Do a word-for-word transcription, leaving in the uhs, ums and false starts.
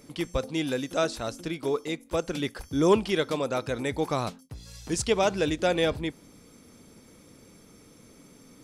की पत्नी ललिता शास्त्री को एक पत्र लिख लोन की रकम अदा करने को कहा। इसके बाद ललिता ने अपनी